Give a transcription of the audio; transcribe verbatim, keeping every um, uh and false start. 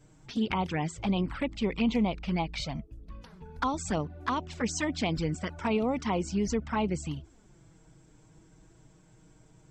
I P address and encrypt your internet connection. Also, opt for search engines that prioritize user privacy.